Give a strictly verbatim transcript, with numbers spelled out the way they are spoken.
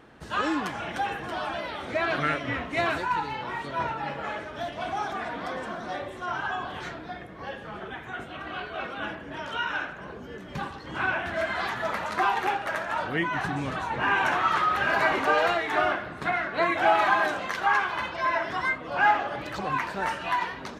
Ooh. Waiting too much. Come on, cut.